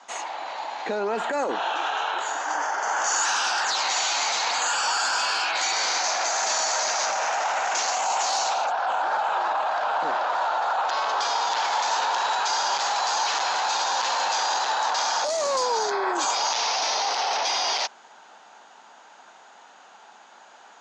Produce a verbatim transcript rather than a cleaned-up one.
Okay, let's go.